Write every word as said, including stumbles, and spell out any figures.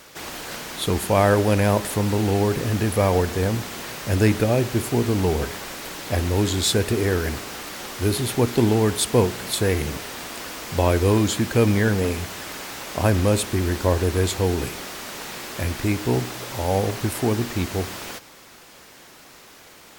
So fire went out from the Lord and devoured them, and they died before the Lord. And Moses said to Aaron, This is what the Lord spoke, saying, By those who come near me, I must be regarded as holy. And people, all before the people,